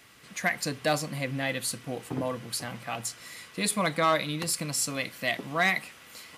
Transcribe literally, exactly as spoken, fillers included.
Traktor doesn't have native support for multiple sound cards. So you just want to go and you're just going to select that rack.